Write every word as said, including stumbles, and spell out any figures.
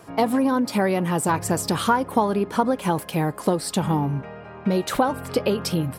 every Ontarian has access to high-quality public health care close to home. May twelfth to eighteenth,